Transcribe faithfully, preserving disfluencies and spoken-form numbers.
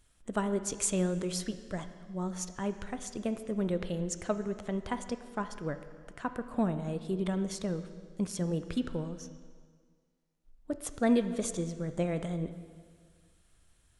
The violets exhaled their sweet breath, whilst I pressed against the window panes covered with fantastic frostwork, the copper coin I had heated on the stove, and so made peepholes. What splendid vistas were there then!